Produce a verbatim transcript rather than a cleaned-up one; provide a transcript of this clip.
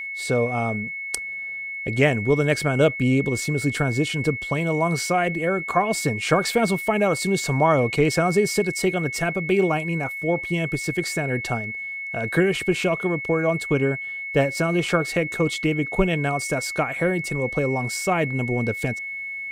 So, um, again, will the next man up be able to seamlessly transition to playing alongside Erik Karlsson? Sharks fans will find out as soon as tomorrow, okay? San Jose is set to take on the Tampa Bay Lightning at four p m Pacific Standard Time. Uh, Curtis Pachelka reported on Twitter that San Jose Sharks head coach David Quinn announced that Scott Harrington will play alongside the number one defense.